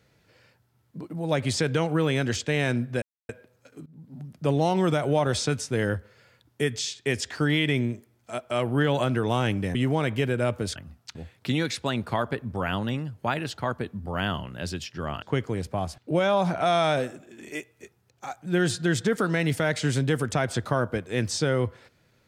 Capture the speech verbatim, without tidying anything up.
well, like you said, don't really understand that the longer that water sits there, it's it's creating a, a real underlying dam. You want to get it up as... Can you explain carpet browning? Why does carpet brown as it's drying? Quickly as possible. Well, uh, it, it, uh, there's there's different manufacturers and different types of carpet. And so